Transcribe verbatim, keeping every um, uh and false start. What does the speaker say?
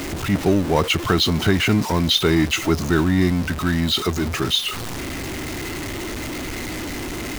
People watch a presentation on stage with varying degrees of interest.